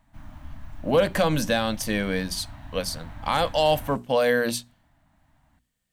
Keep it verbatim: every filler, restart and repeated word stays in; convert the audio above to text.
what it comes down to is, listen, I'm all for players